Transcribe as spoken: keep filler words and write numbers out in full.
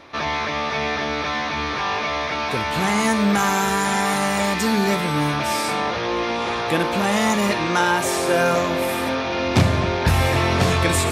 Gonna plan my deliverance, gonna plan it myself.